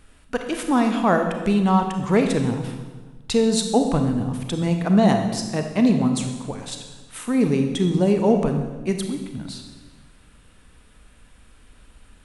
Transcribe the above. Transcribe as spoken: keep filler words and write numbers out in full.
But if my heart be not great enough, 'tis open enough to make amends at anyone's request, freely to lay open its weakness.